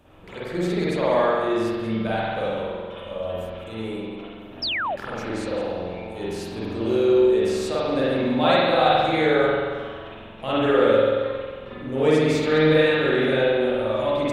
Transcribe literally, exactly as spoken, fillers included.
Acoustic guitar is the backbone of any country song. It's the glue. It's something that you might not hear under a noisy string band or even